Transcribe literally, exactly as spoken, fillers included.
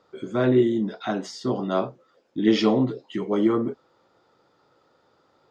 Valéine al-Sorna, légende du royaume